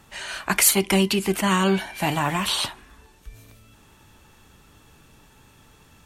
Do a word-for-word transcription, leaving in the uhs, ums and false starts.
ac sfe gaid i ddal fel arall.